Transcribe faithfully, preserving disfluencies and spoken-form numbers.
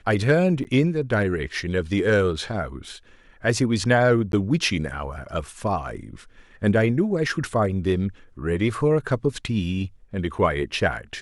I turned in the direction of the Earl's house, as it was now the witching hour of five, and I knew I should find them ready for a cup of tea and a quiet chat.